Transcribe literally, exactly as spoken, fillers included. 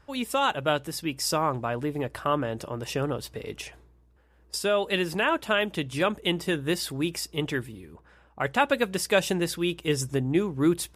what you thought about this week's song by leaving a comment on the show notes page. So it is now time to jump into this week's interview. Our topic of discussion this week is the New Roots